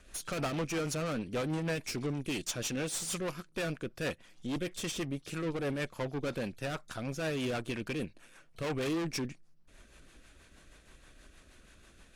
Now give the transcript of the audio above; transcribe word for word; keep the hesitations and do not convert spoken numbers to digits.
그 나머지 현상은 연인의 죽음 뒤 자신을 스스로 학대한 끝에 이백칠십이 킬로그램의 거구가 된 대학 강사의 이야기를 그린 더 웨일 주